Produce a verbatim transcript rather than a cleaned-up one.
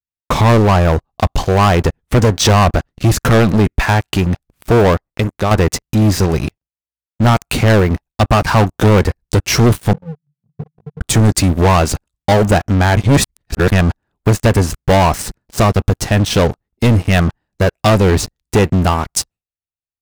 Carlisle applied for the job he's currently packing for and got it easily, not caring about how good the truthful opportunity was. All that mattered to him was that his boss saw the potential in him that others did not.